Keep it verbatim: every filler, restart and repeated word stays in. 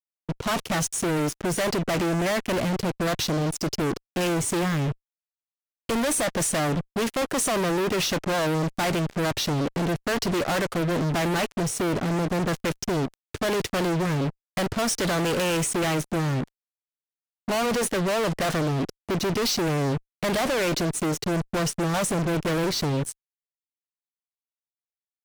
a podcast series presented by the American Anti-Corruption Institute, A A C I. In this episode, we focus on the leadership role in fighting corruption and refer to the article written by Mike Massoud on November fifteenth, twenty twenty-one, and posted on the A A C I's blog. While it is the role of government, the judiciary, and other agencies to enforce laws and regulations,